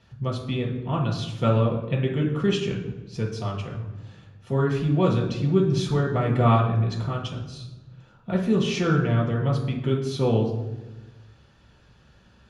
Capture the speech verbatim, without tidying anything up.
"Must be an honest fellow and a good Christian," said Sancho, "for if he wasn't he wouldn't swear by God and his conscience. I feel sure now there must be good souls